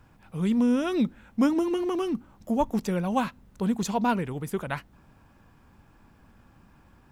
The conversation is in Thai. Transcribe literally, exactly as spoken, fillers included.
เฮ้ยมึงมึงมึงมึงมึงมึงกูว่ากูเจอแล้วว่ะตัวนี้กูชอบมากเลยเดี๋ยวกูไปซื้อกันนะ